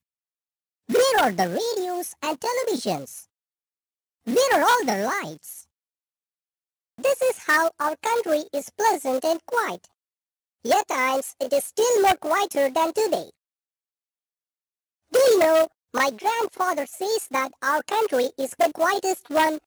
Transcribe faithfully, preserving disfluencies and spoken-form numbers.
Where are the radios and televisions? Where are all the lights? This is how our country is pleasant and quiet. Yet times it is still more quieter than today. Do you know, my grandfather says that our country is the quietest one